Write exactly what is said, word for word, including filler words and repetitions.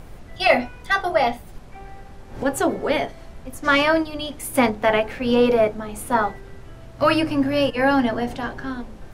Here, have a whiff. What's a whiff? It's my own unique scent that I created myself. Or you can create your own at whiff dot com.